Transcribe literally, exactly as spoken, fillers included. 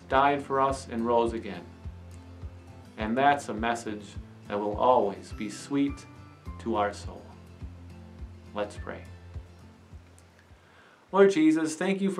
died for us, and rose again. And that's a message that will always be sweet to our soul. Let's pray. Lord Jesus, thank you for